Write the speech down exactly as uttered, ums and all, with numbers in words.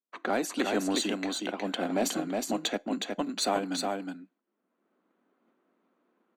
geistliche, geistliche Musik, Musik, darunter Messen, Messen Motetten, Motetten und Psalmen. Psalmen.